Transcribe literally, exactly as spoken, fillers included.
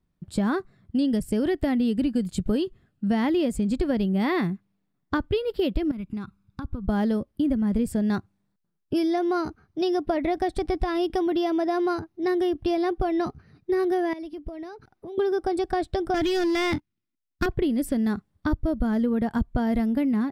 சா நீங்க செவரை தாண்டி எகிரி குதிச்சு போய் வேலையை செஞ்சுட்டு வரீங்க அப்படின்னு கேட்டு மிரட்டினான். அப்ப பாலு இந்த மாதிரி சொன்னான். இல்லம்மா, நீங்க படுற கஷ்டத்தை தாங்கிக்க முடியாம தாம்மா நாங்க இப்படியெல்லாம் பண்ணோம். நாங்க வேலைக்கு போனா உங்களுக்கு கொஞ்சம் கஷ்டம் குறையும்ல அப்படின்னு சொன்னான். அப்ப பாலுவோட அப்பா ரங்கண்ணா